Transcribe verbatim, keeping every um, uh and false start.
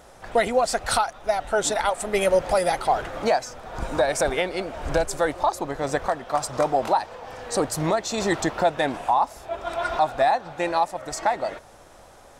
Right, he wants to cut that person out from being able to play that card. Yes, that, exactly, and, and that's very possible because the card costs double black. So it's much easier to cut them off of that than off of the Skyguard.